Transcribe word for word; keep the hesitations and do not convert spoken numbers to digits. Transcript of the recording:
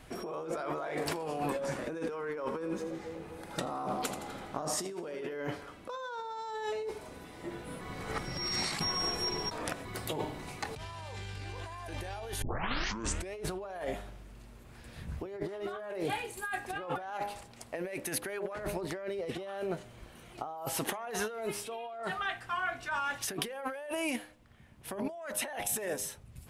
Close, I'm like, boom, and the door reopens. Uh, I'll see you later. Bye! Oh. The Dallas stays away. We are getting ready to go back and make this great, wonderful journey again. Uh, surprises are in store. In my car, Josh. So get ready for more Texas.